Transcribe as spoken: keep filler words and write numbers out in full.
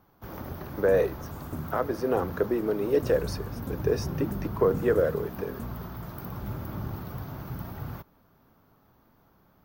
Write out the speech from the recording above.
Beidz. Abi zinām, ka biji manī ieķērusies, bet es tik tikko ievēroju tevi.